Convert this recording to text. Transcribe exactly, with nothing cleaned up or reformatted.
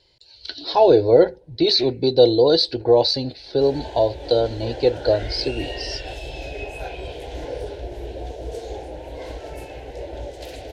However, this would be the lowest grossing film of the Naked Gun series.